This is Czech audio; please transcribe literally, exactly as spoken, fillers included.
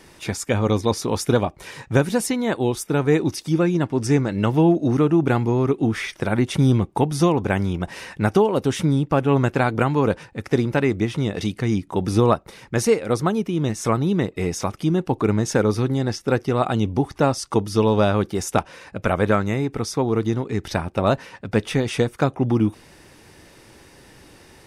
Českého rozhlasu Ostrava. Ve Vřesině u Ostravy uctívají na podzim novou úrodu brambor už tradičním kobzol braním. Na to letošní padl metrák brambor, kterým tady běžně říkají kobzole. Mezi rozmanitými slanými i sladkými pokrmy se rozhodně nestratila ani buchta z kobzolového těsta. Pravidelně ji pro svou rodinu i přátele peče šéfka klubu Duch